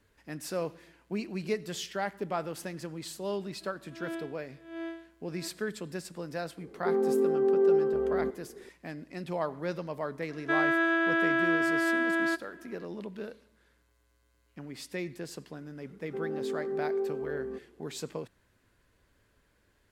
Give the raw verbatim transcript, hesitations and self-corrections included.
And so we, we get distracted by those things and we slowly start to drift away. Well, these spiritual disciplines, as we practice them and put them into practice and into our rhythm of our daily life, what they do is as soon as we start to get a little bit and we stay disciplined, then they, they bring us right back to where we're supposed to.